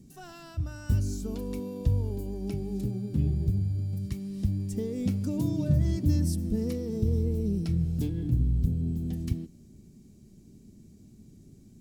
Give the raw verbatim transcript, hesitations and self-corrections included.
Find my soul, take away this pain.